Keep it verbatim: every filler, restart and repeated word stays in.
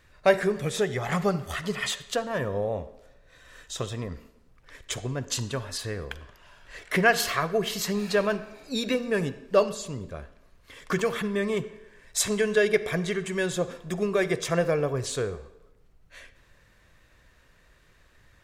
아니, 그건 벌써 여러 번 확인하셨잖아요. 선생님, 조금만 진정하세요. 그날 사고 희생자만 이백 명이 넘습니다. 그중 한 명이 생존자에게 반지를 주면서 누군가에게 전해달라고 했어요.